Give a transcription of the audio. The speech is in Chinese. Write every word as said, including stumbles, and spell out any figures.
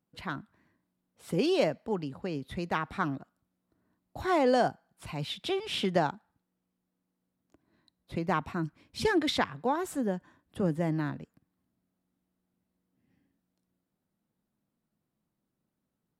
唱，谁也不理会崔大胖了。快乐才是真实的。崔大胖像个傻瓜似的坐在那里。